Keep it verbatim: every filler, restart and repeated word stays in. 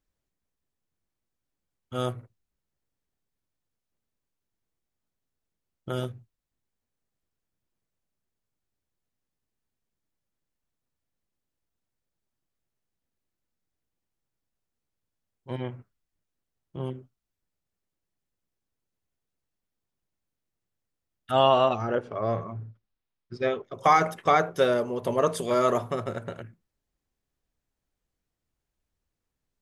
اه. اه. اه. اه. اه. اه عارفها، اه اه. زي قاعة قاعة مؤتمرات صغيرة.